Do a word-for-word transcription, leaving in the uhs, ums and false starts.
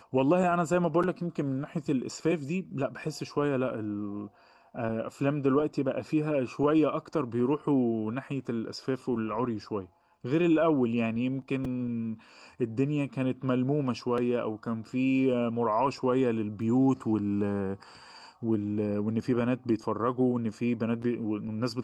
والله انا زي ما بقول لك، يمكن من ناحيه الاسفاف دي لا، بحس شويه لا ال- آه، افلام دلوقتي بقى فيها شويه اكتر بيروحوا ناحيه الاسفاف والعري شويه غير الاول. يعني يمكن الدنيا كانت ملمومه شويه، او كان في آه، مراعاه شويه للبيوت وال وال وان في بنات بيتفرجوا، وان في بنات بي... والناس